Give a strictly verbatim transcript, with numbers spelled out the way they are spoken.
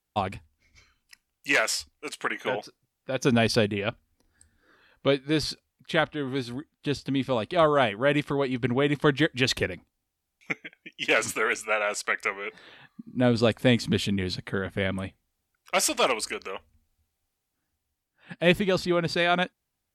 dog. Yes, that's pretty cool. That's, that's a nice idea. But this chapter was re- just to me feel like, all right, ready for what you've been waiting for? J- just kidding. Yes, there is that aspect of it. And I was like, thanks, Mission News Akura family. I still thought it was good, though. Anything else you want to say on it?